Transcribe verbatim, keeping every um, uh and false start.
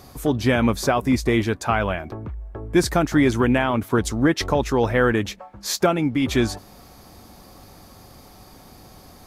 Full gem of Southeast Asia, Thailand. This country is renowned for its rich cultural heritage, stunning beaches,